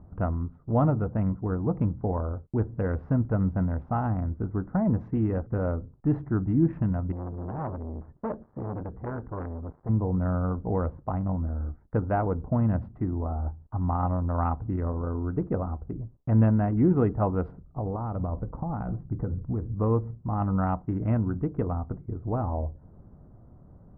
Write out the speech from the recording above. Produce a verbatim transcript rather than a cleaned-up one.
symptoms, one of the things we're looking for with their symptoms and their signs is we're trying to see if the distribution of the abnormalities fits into the territory of a single nerve or a spinal nerve, because that would point us to uh, a mononeuropathy or a radiculopathy. And then that usually tells us a lot about the cause, because with both mononeuropathy and radiculopathy as well,